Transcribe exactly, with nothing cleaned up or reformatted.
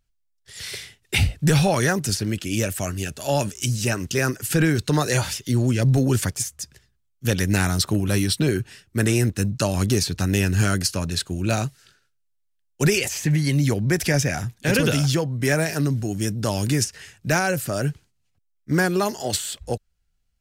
Det har jag inte så mycket erfarenhet av egentligen, förutom att ja, jo, jag bor faktiskt väldigt nära en skola just nu, men det är inte dagis utan det är en högstadieskola. Och det är svinjobbigt kan jag säga. Jag är tror det? det är jobbigare än att bo vid ett dagis. Därför, mellan oss och